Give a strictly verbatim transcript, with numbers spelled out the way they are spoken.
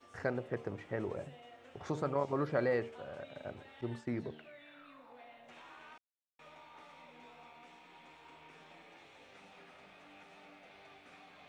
دخلنا في حته مش حلوه يعني، وخصوصا ان هو ملوش علاج، ف يعني دي مصيبه.